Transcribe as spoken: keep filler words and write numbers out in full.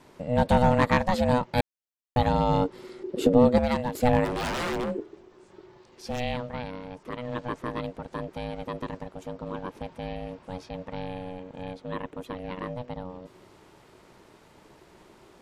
no toda una carta, sino... Eh, pero supongo que mirando al cielo en el día, ¿no? Sí, hombre, estar en una plaza tan importante, de tanta repercusión como Albacete, pues siempre es una responsabilidad grande, pero...